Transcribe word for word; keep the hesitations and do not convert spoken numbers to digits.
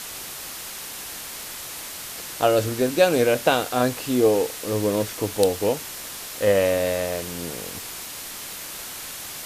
Allora, sul gargano in realtà anch'io lo conosco poco, ehm,